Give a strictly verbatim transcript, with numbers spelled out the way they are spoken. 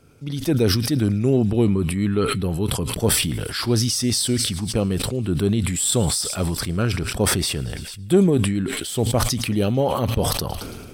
Possibilité d'ajouter de nombreux modules dans votre profil. Choisissez ceux qui vous permettront de donner du sens à votre image de professionnel. Deux modules sont particulièrement importants.